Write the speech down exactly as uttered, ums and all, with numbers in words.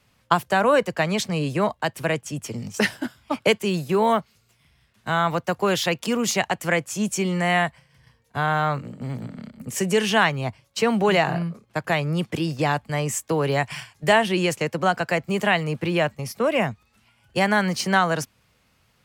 А второе, это, конечно, ее отвратительность. Это ее а, вот такое шокирующее, отвратительное а, содержание. Чем более mm-hmm. такая неприятная история, даже если это была какая-то нейтральная и приятная история, и она начинала распространяться,